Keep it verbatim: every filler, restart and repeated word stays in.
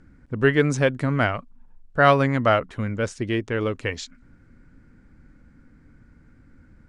The brigands had come out, prowling about to investigate their location.